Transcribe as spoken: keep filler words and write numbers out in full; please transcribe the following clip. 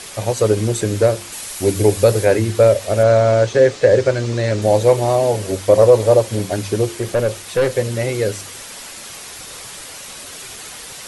حصل الموسم ده ودروبات غريبة. أنا شايف تقريبا إن معظمها وقرارات غلط من أنشيلوتي، فأنا شايف إن هي